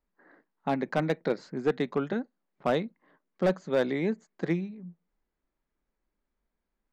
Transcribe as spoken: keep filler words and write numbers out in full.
and conductors Z equal to five. Flux value is three